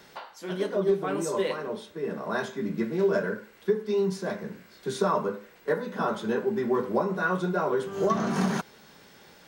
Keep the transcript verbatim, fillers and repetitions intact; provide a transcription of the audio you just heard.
So I think I'll give the wheel a final spin. I'll ask you to give me a letter, fifteen seconds. To solve it, every consonant will be worth one thousand dollars plus.